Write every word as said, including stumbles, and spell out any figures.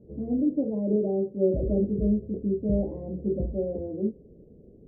kindly provided us with a bunch of things to feature and to decorate our room.